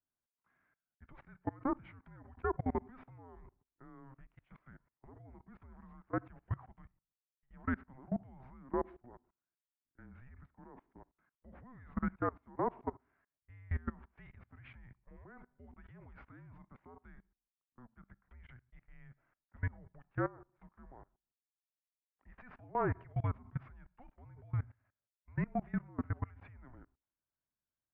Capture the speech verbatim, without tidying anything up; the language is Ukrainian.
І тут слід пам'ятати, що книга буття була написана е, в які часи. Вона була написана в результаті виходу єврейського народу з рабства, е, з єгипетського рабства. Бог вивів ізраїльтян з цього рабства, і в цей історичний момент Бог дає Мойсею записати п'ятикнижжя і книгу буття, зокрема. І ці слова, які були записані тут, вони були неймовірно революційними.